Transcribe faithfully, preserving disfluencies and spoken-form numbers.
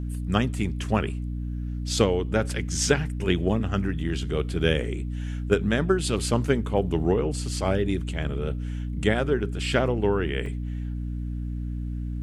nineteen twenty. So that's exactly one hundred years ago today that members of something called the Royal Society of Canada gathered at the Chateau Laurier